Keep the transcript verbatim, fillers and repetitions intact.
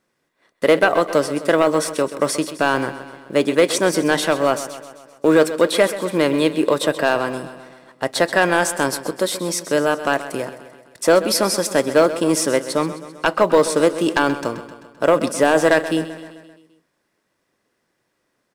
Treba o to s vytrvalosťou prosiť Pána, veď večnosť je naša vlast. Už od počiatku sme v nebi očakávaní a čaká nás tam skutočne skvelá partia. Chcel by som sa stať veľkým svetcom, ako bol svätý Anton, robiť zázraky,